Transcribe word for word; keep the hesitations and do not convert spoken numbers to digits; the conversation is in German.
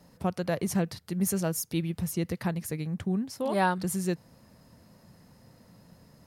Vater, der ist halt, dem ist das als Baby passiert, der kann nichts dagegen tun. So. Ja. Das ist jetzt